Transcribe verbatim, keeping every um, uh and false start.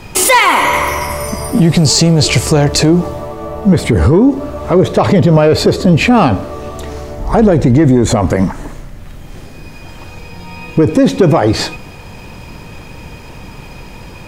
Sir! You can see Mister Flair too? Mister Who? I was talking to my assistant, Sean. I'd like to give you something. With this device,